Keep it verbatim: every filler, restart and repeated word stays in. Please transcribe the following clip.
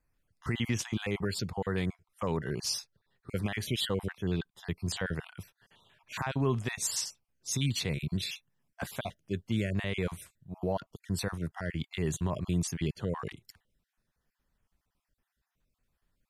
previously Labour-supporting voters who have now switched over to, to Conservative, how will this sea change affect the D N A of what the Conservative Party is and what it means to be a Tory?